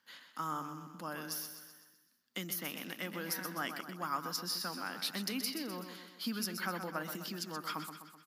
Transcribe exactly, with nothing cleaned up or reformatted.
um, was insane. It was like, wow, this is so much. And day two, he was incredible, but I think he was more comfortable.